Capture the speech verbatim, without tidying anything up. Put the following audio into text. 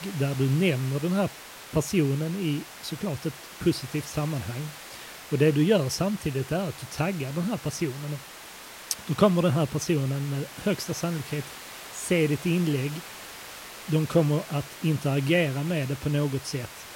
där du nämner den här personen i såklart ett positivt sammanhang. Och det du gör samtidigt är att du taggar den här personen. Då kommer den här personen med högsta sannolikhet se ditt inlägg. De kommer att interagera med det på något sätt.